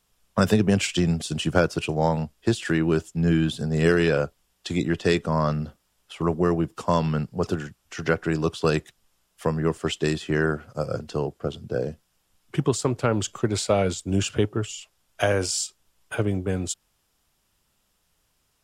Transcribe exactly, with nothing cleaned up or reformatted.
I think it'd be interesting, since you've had such a long history with news in the area, to get your take on sort of where we've come and what the tra- trajectory looks like from your first days here uh, until present day. People sometimes criticize newspapers as having been